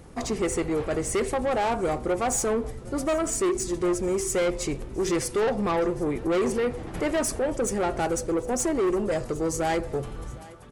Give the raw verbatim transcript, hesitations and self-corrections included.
A Corte recebeu o parecer favorável à aprovação dos balancetes de dois mil e sete. O gestor Mauro Rui Weisler teve as contas relatadas pelo conselheiro Humberto Bozaipo.